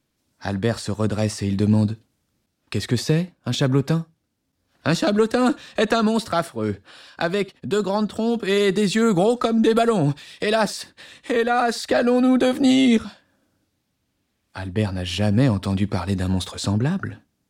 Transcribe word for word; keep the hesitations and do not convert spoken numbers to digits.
Albert se redresse et il demande « Qu'est-ce que c'est, un chablotin ?» Un chablotin est un monstre affreux, avec de grandes trompes et des yeux gros comme des ballons. Hélas, hélas, qu'allons-nous devenir ?» Albert n'a jamais entendu parler d'un monstre semblable.